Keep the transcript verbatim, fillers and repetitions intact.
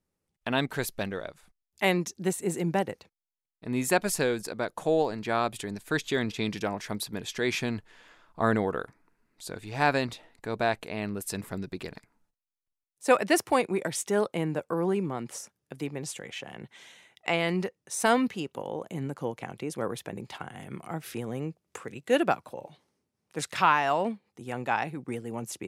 And I'm Chris Benderev. And this is Embedded. And these episodes about coal and jobs during the first year and change of Donald Trump's administration are in order. So if you haven't, go back and listen from the beginning. So at this point, we are still in the early months of the administration. And some people in the coal counties where we're spending time are feeling pretty good about coal. There's Kyle, the young guy who really wants to be